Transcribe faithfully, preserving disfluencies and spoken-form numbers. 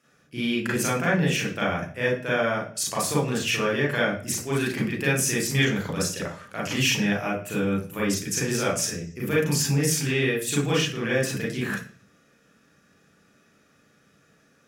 И горизонтальная черта – это способность человека использовать компетенции в смежных областях, отличные от э, твоей специализации. И в этом смысле все больше появляется таких